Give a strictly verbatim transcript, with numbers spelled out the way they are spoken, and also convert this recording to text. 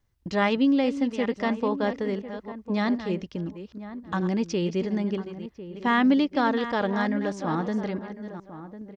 Driving licence എടുക്കാൻ പോകാത്തതിൽ ഞാൻ ഖേദിക്കുന്നു. അങ്ങനെ ചെയ്തിരുന്നെങ്കിൽ ഫാമിലി കാറിൽ കറങ്ങാനുള്ള സ്വാതന്ത്ര്യം